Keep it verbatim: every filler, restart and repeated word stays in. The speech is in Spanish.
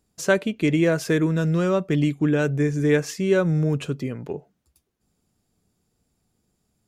Miyazaki quería hacer una nueva película desde hacía mucho tiempo.